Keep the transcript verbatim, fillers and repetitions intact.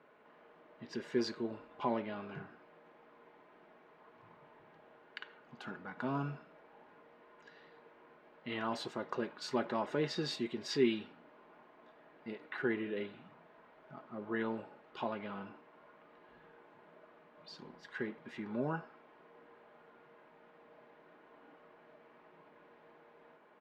it's a physical polygon there. I'll turn it back on. And also if I click select all faces, you can see it created a, a real polygon. So let's create a few more.